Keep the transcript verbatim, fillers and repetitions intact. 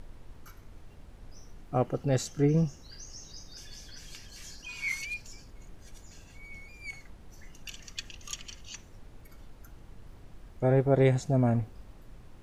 Apat na spring. Pare-parehas naman.